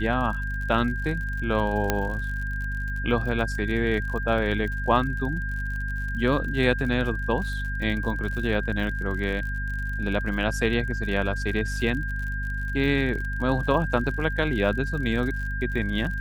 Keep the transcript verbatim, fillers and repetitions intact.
bastante los, los de la serie de J B L Quantum. Yo llegué a tener dos, en concreto llegué a tener creo que el de la primera serie, que sería la serie cien, que me gustó bastante por la calidad de sonido que, que tenía,